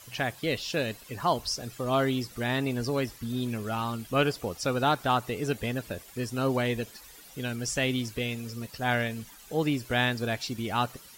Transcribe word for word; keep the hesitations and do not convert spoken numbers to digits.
track, yes, sure, it, it helps, and Ferrari's branding has always been around motorsport, so without doubt there is a benefit. There's no way that, you know, Mercedes-Benz, McLaren, all these brands would actually be out